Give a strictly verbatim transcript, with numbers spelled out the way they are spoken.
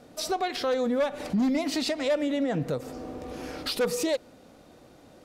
Достаточно большое, у него не меньше, чем эм элементов. Что все